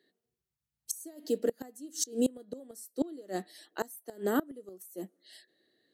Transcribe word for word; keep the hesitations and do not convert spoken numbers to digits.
Всякий, проходивший мимо дома столяра, останавливался,